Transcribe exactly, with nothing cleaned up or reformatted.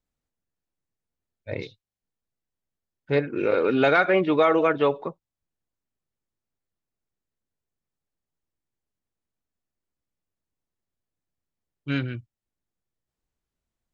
भाई फिर लगा कहीं जुगाड़ उगाड़ जॉब का? हम्म हम्म।